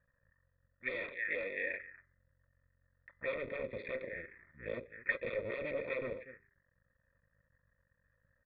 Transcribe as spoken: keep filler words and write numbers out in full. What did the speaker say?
Yeah, yeah, yeah. That was, that was the second one. Yep. And then one of the other